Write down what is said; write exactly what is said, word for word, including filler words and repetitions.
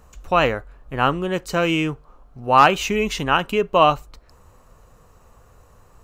player. And I'm going to tell you why shooting should not get buffed